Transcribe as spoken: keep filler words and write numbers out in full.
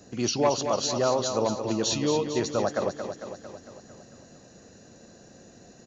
Visuals parcials de l'ampliació des de la carretera.